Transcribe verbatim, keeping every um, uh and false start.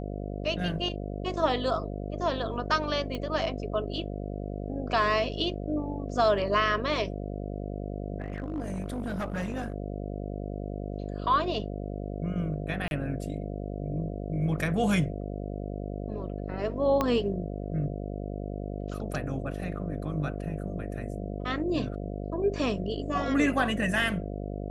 Cái cái Ừm. cái cái thời lượng cái thời lượng nó tăng lên thì tức là em chỉ còn ít, ưm, cái ít, ưm, giờ để làm ấy. Nãy không phải trong trường hợp đấy cơ. Khó nhỉ? Ừm, cái này là chị ừm, một cái vô hình. Một cái vô hình. Ừm. Không phải đồ vật hay không phải con vật hay không phải thời Chán nhỉ? Không thể nghĩ Nó ra cũng liên được. quan đến thời gian.